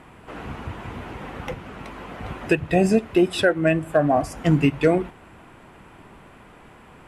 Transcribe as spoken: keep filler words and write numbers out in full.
The desert takes our men from us and they don't